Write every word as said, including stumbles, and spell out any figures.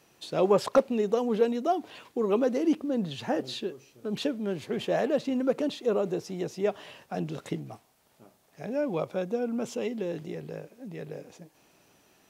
هو سقط النظام وجا نظام، ورغم ذلك ما نجحتش، ما مشى ما نجحوش. علاش؟ لان ما كانش اراده سياسيه عند القمه. هذا هو. فهذا المسائل ديال ديال